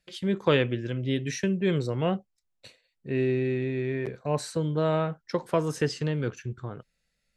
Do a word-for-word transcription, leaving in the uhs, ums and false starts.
kimi koyabilirim diye düşündüğüm zaman ee, aslında çok fazla seçeneğim yok çünkü hani.